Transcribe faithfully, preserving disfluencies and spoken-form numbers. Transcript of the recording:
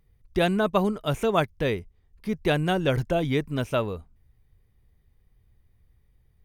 त्यांना पाहून असं वाटतंय की त्यांना लढता येत नसावं.